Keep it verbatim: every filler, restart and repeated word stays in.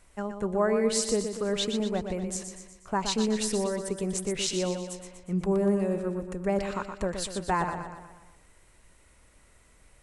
The warriors stood flourishing their weapons, clashing their swords against their shields, and boiling over with the red-hot thirst for battle.